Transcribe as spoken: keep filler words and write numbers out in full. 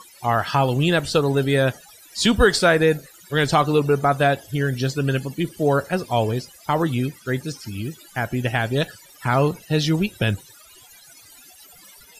our Halloween episode, Olivia. Super excited. We're going to talk a little bit about that here in just a minute. But before, as always, how are you? Great to see you. Happy to have you. How has your week been?